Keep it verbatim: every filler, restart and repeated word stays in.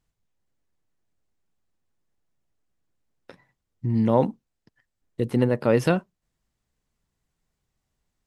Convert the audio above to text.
No. ¿Ya tienes la cabeza?